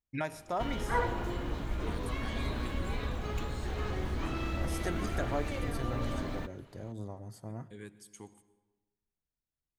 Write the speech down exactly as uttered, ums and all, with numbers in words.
United'da mıyız? İşte ilk defa gittim sezon geçirdi herhalde o zaman sonra. Evet çok